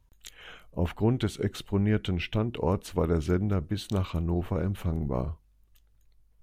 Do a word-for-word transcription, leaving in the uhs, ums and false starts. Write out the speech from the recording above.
Aufgrund des exponierten Standorts war der Sender bis nach Hannover empfangbar.